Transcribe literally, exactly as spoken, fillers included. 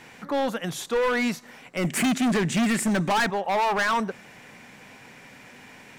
Miracles and stories and teachings of Jesus in the Bible all around